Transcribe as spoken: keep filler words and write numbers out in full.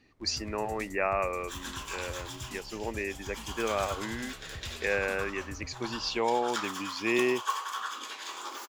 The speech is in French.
ou sinon il y a, euh, euh, il y a souvent des, des activités dans la rue, euh, il y a des expositions, des musées.